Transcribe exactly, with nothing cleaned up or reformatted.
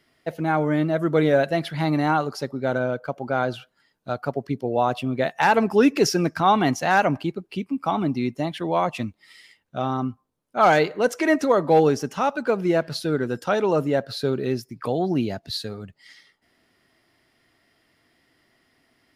Half an hour in. Everybody, uh, thanks for hanging out. It looks like we got a couple guys, a couple people watching. We got Adam Gleekus in the comments. Adam, keep it, keep them coming, dude. Thanks for watching. Um, all right, let's get into our goalies. The topic of the episode, or the title of the episode, is the goalie episode.